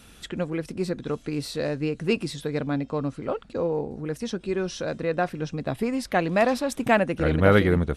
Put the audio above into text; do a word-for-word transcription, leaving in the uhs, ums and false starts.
της Κοινοβουλευτικής Επιτροπής Διεκδίκησης των Γερμανικών Οφειλών και ο βουλευτής ο κύριος Τριαντάφυλλος Μηταφίδης. Καλημέρα σας. Τι κάνετε, κύριε Μηταφίδη? Καλημέρα, κύριε